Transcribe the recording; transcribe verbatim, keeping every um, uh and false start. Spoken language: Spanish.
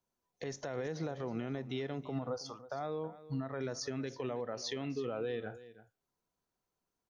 Esta vez las reuniones dieron como resultado una relación de colaboración duradera.